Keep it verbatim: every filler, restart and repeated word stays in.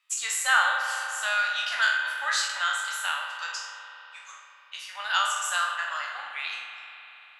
yourself, so you can, of course you can ask yourself, but you would, if you want to ask yourself, am I hungry?